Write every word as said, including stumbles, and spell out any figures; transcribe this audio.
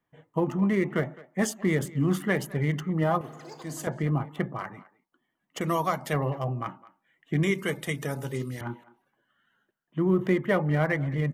ဗုဒ္ဓဟူးနေ့အတွက် เอส พี เอส Newsflash သတင်းထူးများကိုတင်ဆက်ပေးမှာဖြစ်ပါတယ်။ကျွန်တော်က Terrell အောင်ပါ။ယနေ့အတွက်ထိပ်တန်းသတင်းများလူအသေးပြောက်များတဲ့ငလျင်